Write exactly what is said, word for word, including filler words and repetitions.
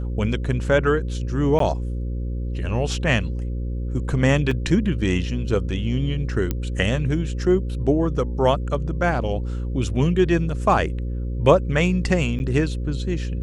when the Confederates drew off, General Stanley, who commanded two divisions of the Union troops and whose troops bore the brunt of the battle, was wounded in the fight, but maintained his position.